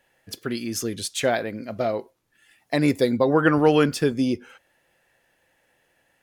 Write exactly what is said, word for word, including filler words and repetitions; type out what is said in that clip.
It's pretty easily just chatting about anything, but we're going to roll into the